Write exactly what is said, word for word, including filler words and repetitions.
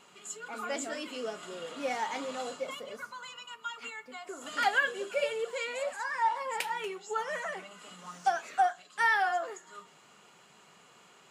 Especially if you love Louis. Yeah, and you know what this is. I love you, Katy Perry. I what? Uh, uh, oh.